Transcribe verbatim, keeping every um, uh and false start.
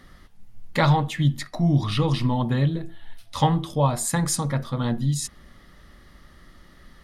quarante-huit cours Georges Mandel, trente-trois, cinq cent quatre-vingt-dix